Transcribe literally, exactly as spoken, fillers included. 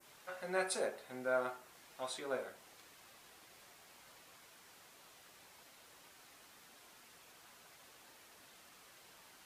And that's it, and uh, I'll see you later.